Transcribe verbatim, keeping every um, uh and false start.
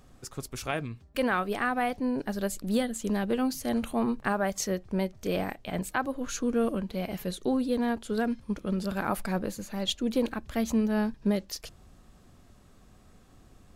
das kurz beschreiben? Genau, wir arbeiten, also das wir, das Jenaer Bildungszentrum, arbeitet mit der Ernst-Abbe-Hochschule und der F S U Jena zusammen. Und unsere Aufgabe ist es halt, Studienabbrechende mit